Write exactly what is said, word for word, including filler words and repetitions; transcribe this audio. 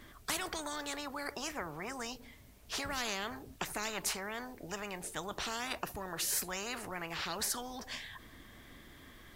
I don't belong anywhere either, really. Here I am, a Thyatiran living in Philippi, a former slave running a household.